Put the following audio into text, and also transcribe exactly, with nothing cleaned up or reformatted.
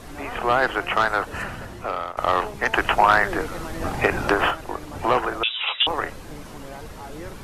These lives are trying to uh, are intertwined in this lovely story.